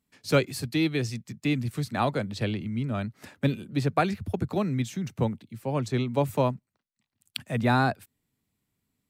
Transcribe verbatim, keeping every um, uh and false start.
Så, så det vil jeg sige, det, det er en fuldstændig afgørende detalje i mine øjne. Men hvis jeg bare lige skal prøve at begrunde mit synspunkt i forhold til, hvorfor at jeg